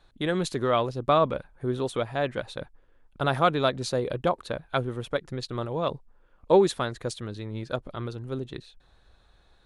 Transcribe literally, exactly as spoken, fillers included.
You know, Mister Garral is a barber who is also a hairdresser, and I hardly like to say a doctor out of respect to Mister Manuel, always finds customers in these upper Amazon villages.